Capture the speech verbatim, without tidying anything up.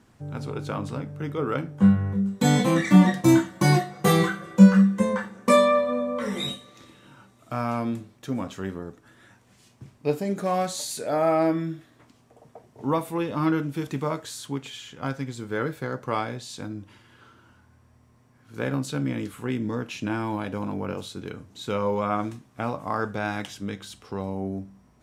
That's what it sounds like. Pretty good, right? Um, too much reverb. The thing costs um, roughly one hundred fifty bucks, which I think is a very fair price. And if they don't send me any free merch now, I don't know what else to do. So um, L R Baggs Mix Pro